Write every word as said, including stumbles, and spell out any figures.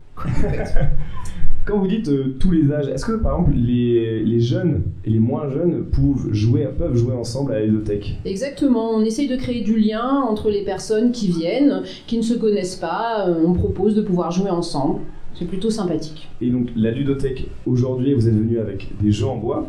Quand vous dites euh, tous les âges, est-ce que par exemple les, les jeunes et les moins jeunes peuvent jouer, peuvent jouer ensemble à la ludothèque ? Exactement, on essaye de créer du lien entre les personnes qui viennent, qui ne se connaissent pas, on propose de pouvoir jouer ensemble, c'est plutôt sympathique. Et donc la ludothèque, aujourd'hui vous êtes venu avec des jeux en bois,